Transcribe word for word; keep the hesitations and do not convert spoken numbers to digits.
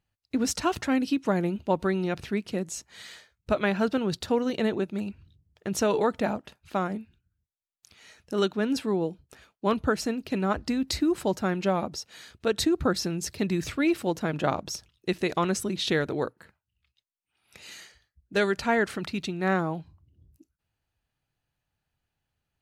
It was tough trying to keep writing while bringing up three kids, but my husband was totally in it with me, and so it worked out fine. The Le Guin's rule: one person cannot do two full-time jobs, but two persons can do three full-time jobs if they honestly share the work. Though retired from teaching now,